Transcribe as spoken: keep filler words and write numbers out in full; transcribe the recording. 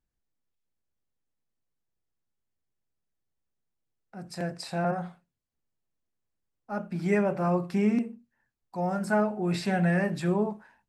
अच्छा अच्छा। आप ये बताओ कि कौन सा ओशियन है जो